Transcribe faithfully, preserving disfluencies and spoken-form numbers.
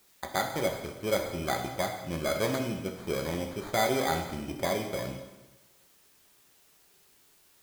A parte la struttura sillabica, nella romanizzazione è necessario anche indicare i toni.